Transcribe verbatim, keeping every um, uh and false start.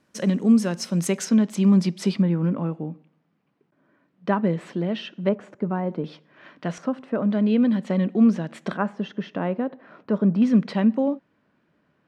einen Umsatz von sechshundertsiebenundsiebzig Millionen Euro. Double Slash wächst gewaltig. Das Softwareunternehmen hat seinen Umsatz drastisch gesteigert, doch in diesem Tempo